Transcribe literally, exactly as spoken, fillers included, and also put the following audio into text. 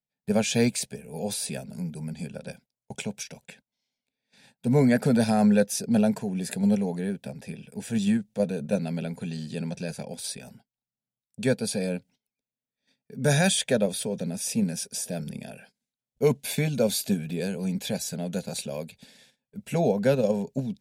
Det var Shakespeare och Ossian ungdomen hyllade, och Klopstock. De unga kunde Hamlets melankoliska monologer utan till och fördjupade denna melankoli genom att läsa Ossian. Goethe säger: behärskad av sådana sinnesstämningar, uppfylld av studier och intressen av detta slag, plågad av